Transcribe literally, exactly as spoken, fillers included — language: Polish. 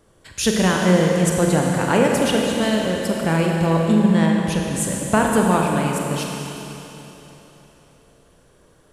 Przykra y, niespodzianka. A jak słyszeliśmy, co kraj, to inne przepisy. Bardzo ważne jest też